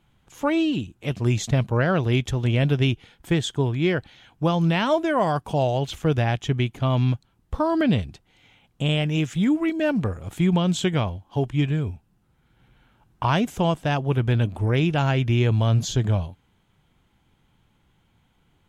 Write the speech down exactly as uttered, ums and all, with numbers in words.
free, at least temporarily, till the end of the fiscal year. Well, now there are calls for that to become permanent. And if you remember a few months ago, hope you do, I thought that would have been a great idea months ago.